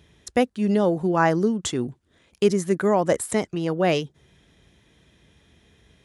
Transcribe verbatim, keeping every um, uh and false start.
Expect you know who I allude to. It is the girl that sent me away.